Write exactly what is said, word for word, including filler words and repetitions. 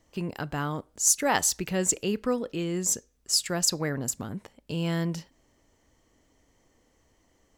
talking about stress because April is Stress Awareness Month, and